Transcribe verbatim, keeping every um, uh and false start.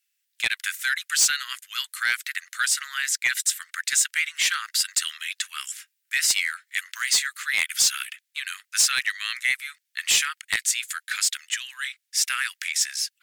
Get up to thirty percent off well-crafted and personalized gifts from participating shops until May twelfth. This year, embrace your creative side. You know, the side your mom gave you. And shop Etsy for custom jewelry, style pieces,